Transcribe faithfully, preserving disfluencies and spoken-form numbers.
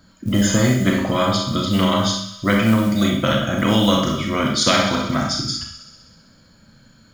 Dufay, Vilquoise, Besnoise, Reginald Liebert and all others wrote cyclic masses.